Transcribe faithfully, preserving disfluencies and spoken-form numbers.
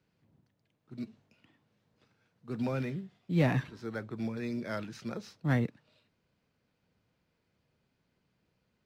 Good, good morning. Yeah. To say that good morning, uh, listeners. Right.